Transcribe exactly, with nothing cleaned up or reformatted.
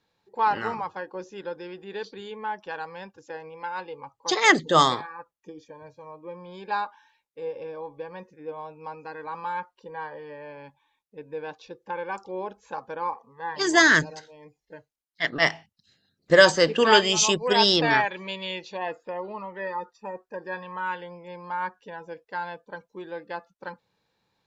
Qua a No. Roma fai così, lo devi dire prima, chiaramente se hai animali, ma qua ce ne Certo, sono gatti, ce ne sono duemila e, e ovviamente ti devono mandare la macchina e, e deve accettare la corsa, però vengono esatto. chiaramente. Eh beh, però se tu lo Dipendono dici pure a prima, termini, cioè se è uno che accetta gli animali in, in macchina, se il cane è tranquillo, il gatto è tranquillo.